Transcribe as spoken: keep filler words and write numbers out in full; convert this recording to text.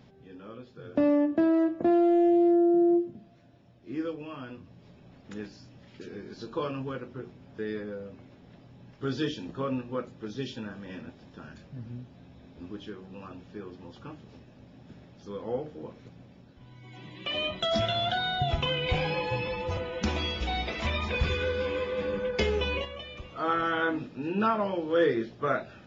You notice that either one is it's according to where the, the uh, position, according to what position I'm in at the time, mm-hmm. and whichever one feels most comfortable. So all four. Um, not always, but